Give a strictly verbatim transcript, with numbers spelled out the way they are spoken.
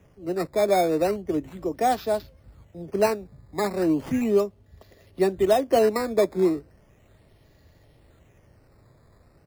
en una escala de veinte a veinticinco casas, un plan más reducido, y ante la alta demanda que